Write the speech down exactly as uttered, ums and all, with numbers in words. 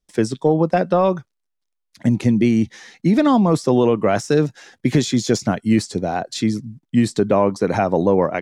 physical with that dog and can be even almost a little aggressive because she's just not used to that. She's used to dogs that have a lower